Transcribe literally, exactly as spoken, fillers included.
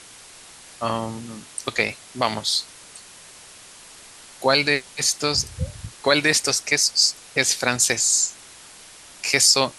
Um, ok, vamos. ¿Cuál de estos, cuál de estos quesos es francés? ¿Queso